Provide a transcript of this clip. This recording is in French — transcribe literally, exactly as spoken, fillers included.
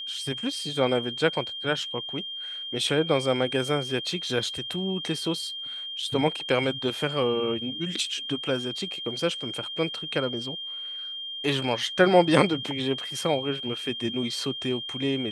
Je sais plus si j'en avais déjà quand t'étais là, je crois que oui. Mais je suis allé dans un magasin asiatique, j'ai acheté toutes les sauces, justement, qui permettent de faire euh, une multitude de plats asiatiques. Et comme ça, je peux me faire plein de trucs à la maison. Et je mange tellement bien depuis que j'ai pris ça. En vrai, je me fais des nouilles sautées au poulet, mais